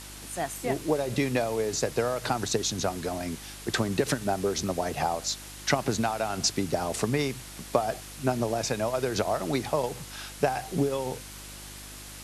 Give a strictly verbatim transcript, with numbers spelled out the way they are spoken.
Yeah. What I do know is that there are conversations ongoing between different members in the White House. Trump is not on speed dial for me, but nonetheless, I know others are, and we hope that we'll